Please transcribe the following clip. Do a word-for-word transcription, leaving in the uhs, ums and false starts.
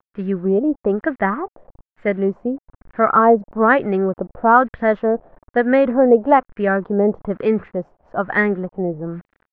"Do you really think of that?" said Lucy, her eyes brightening with a proud pleasure that made her neglect the argumentative interests of Anglicanism.